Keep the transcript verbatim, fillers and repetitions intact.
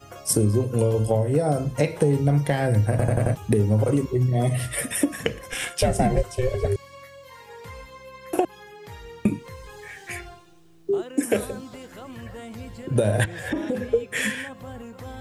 sử dụng gói ét tê năm K chẳng hạn để mà gọi điện về nhà. Chào sàn nhất chế. Để